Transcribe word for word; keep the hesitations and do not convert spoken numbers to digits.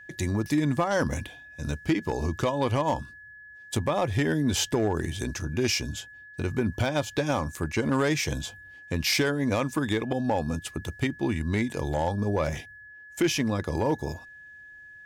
connecting with the environment and the people who call it home. It's about hearing the stories and traditions that have been passed down for generations and sharing unforgettable moments with the people you meet along the way. Fishing like a local